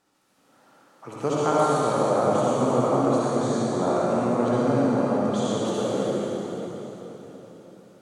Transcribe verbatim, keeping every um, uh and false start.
Els dos caps de la vegada són de la banda circular i no presenten ornamentació exterior.